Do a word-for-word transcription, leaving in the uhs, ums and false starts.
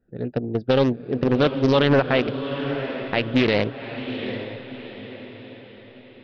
لان انت بالنسبه لهم، انت بالنسبه لك الدولار هنا ده حاجه حاجه كبيره يعني.